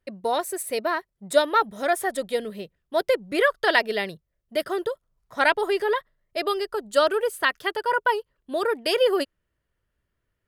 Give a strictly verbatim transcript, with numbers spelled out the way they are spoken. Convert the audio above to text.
ଏ bus ସେବା ଜମା ଭରସାଯୋଗ୍ୟ ନୁହେଁ, ମୋତେ ବିରକ୍ତ ଲାଗିଲାଣି। ଦେଖନ୍ତୁ, ଖରାପ ହୋଇଗଲା ଏବଂ ଏକ ଜରୁରୀ ସାକ୍ଷାତକାର ପାଇଁ ମୋର ଡେରି ହୋଇ